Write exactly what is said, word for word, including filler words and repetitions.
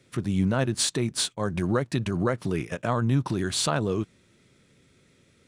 for the United States are directed directly at our nuclear silo.